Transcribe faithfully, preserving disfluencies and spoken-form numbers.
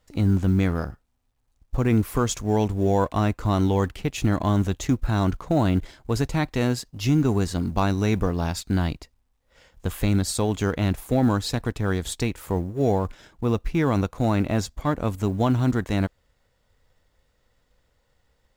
in the mirror. Putting First World War icon Lord Kitchener on the two-pound coin was attacked as jingoism by Labour last night. The famous soldier and former Secretary of State for War will appear on the coin as part of the one hundredth anniversary